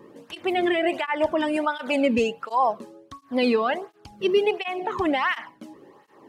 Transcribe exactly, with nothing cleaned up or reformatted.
Ipinangre-regalo ko lang yung mga binibake ko. Ngayon, ibinibenta ko na.